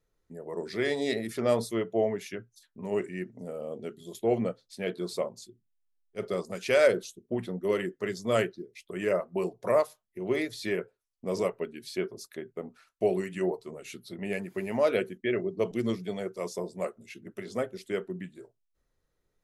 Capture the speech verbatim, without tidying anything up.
вооружения и финансовой помощи, ну и, безусловно, снятие санкций. Это означает, что Путин говорит: признайте, что я был прав, и вы все на Западе, все, так сказать, там полуидиоты, значит, меня не понимали, а теперь вы вынуждены это осознать, значит, и признайте, что я победил.